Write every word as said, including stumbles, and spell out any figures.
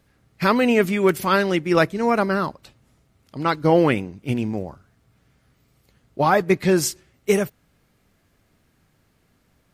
How many of you would finally be like, you know what, I'm out. I'm not going anymore. Why? Because it